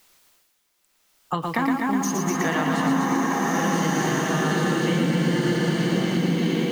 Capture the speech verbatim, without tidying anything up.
El camp on s'ubicarà